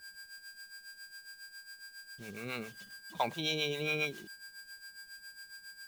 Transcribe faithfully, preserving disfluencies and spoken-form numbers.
อืมของพี่นี่